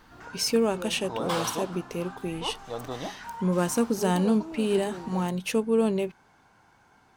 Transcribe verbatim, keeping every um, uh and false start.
isyo rwakashatu orwa sabiiti erikwija nimubaasa kuzaana omupiira mwanikya oburo